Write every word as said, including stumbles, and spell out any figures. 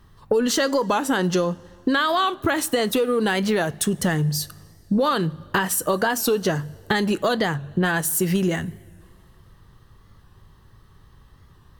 Olusegun Obasanjo na one president wey rule Nigeria two times, one as oga soldier and the other na as civilian.